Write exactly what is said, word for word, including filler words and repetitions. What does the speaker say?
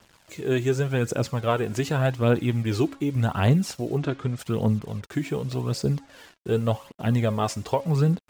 Hier sind wir jetzt erstmal gerade in Sicherheit, weil eben die Subebene eins, wo Unterkünfte und, und Küche und sowas sind, noch einigermaßen trocken sind.